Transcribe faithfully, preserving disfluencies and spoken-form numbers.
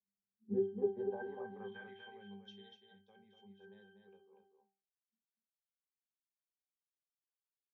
És propietari l'empresari felanitxer Antoni Fontanet Obrador.